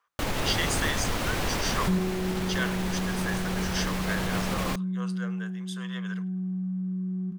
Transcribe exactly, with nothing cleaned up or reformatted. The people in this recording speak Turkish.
şey sayısında düşüş yok. İçerideki müşteri sayısında düşüş yok. Yani biraz daha gözlemlediğimi söyleyebilirim.